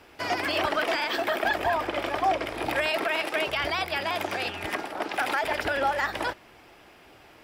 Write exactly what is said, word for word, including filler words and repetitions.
ดีโอเวอร์แซ่เบรกเบรกเบรกอย่าเล่นอย่าเล่นเบรกต่อไปจะชนรถแล้ว